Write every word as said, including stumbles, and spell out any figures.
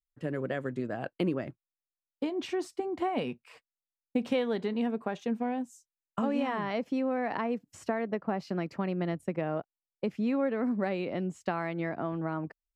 bartender would ever do that. Anyway. Interesting take. Hey, Kayla, didn't you have a question for us? Oh, oh yeah. yeah. If you were, I started the question like twenty minutes ago. If you were to write and star in your own rom-com,